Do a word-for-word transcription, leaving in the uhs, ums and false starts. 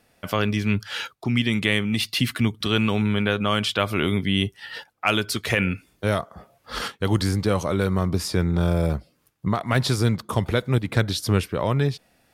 einfach in diesem Comedian-Game nicht tief genug drin, um in der neuen Staffel irgendwie alle zu kennen. Ja. Ja gut, die sind ja auch alle immer ein bisschen, äh, manche sind komplett nur, die kannte ich zum Beispiel auch nicht.